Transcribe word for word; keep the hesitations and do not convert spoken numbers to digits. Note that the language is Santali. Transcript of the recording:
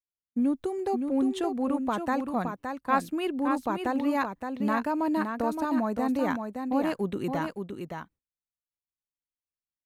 ᱧᱩᱛᱩᱢ ᱫᱚ ᱯᱩᱧᱪᱚ ᱵᱩᱨᱩ ᱯᱟᱛᱟᱞ ᱠᱷᱚᱱ ᱠᱟᱥᱢᱤᱨ ᱵᱩᱨᱩ ᱯᱟᱛᱟᱞ ᱨᱮᱭᱟᱜ ᱱᱟᱜᱟᱢ ᱟᱱᱟᱜ ᱛᱚᱥᱟ ᱢᱚᱭᱫᱟᱱ ᱨᱮᱭᱟᱜ ᱦᱚᱨᱮ ᱩᱫᱩᱜ ᱮᱫᱟ ᱾